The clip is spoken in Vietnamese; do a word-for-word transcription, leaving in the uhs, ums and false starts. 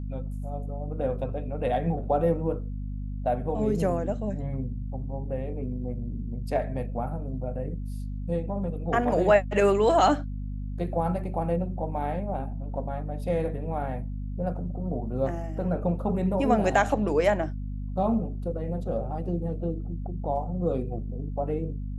nó, nó, nó nó đều thật đấy, nó để anh ngủ qua đêm luôn. Tại vì hôm ấy Ôi trời mình đất ơi. ừ, hôm hôm đấy mình mình mình chạy mệt quá, mình vào đấy thế quá mình ngủ Anh qua ngủ đêm. ngoài đường luôn hả? Cái quán đấy cái quán đấy nó cũng có mái mà nó có mái mái che ra phía ngoài, tức là cũng cũng ngủ được, À, tức là không không đến nhưng nỗi mà người ta là không đuổi anh à? không, chỗ đấy nó chở hai mươi tư trên hai mươi tư, cũng, cũng có người ngủ qua đêm.